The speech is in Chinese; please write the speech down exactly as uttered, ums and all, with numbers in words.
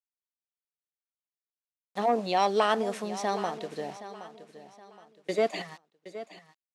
然后你要拉那个风箱嘛，对不对？直接弹，直接弹。